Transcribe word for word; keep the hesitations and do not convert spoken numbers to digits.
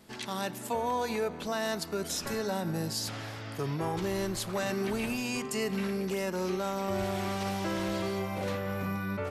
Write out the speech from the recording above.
I'd for your plans, but still I miss the moments when we didn't get along.